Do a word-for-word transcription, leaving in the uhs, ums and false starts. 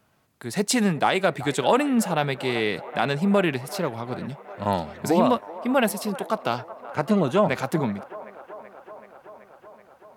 그 새치는 나이가 비교적 어린 사람에게 나는 흰머리를 새치라고 하거든요. 어. 그래서 흰머, 흰머리랑 새치는 똑같다. 같은 거죠? 네, 같은 겁니다.